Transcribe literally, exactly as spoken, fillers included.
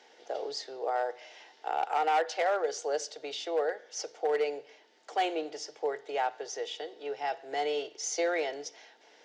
those who are uh, on our terrorist list, to be sure, supporting, claiming to support the opposition. You have many Syrians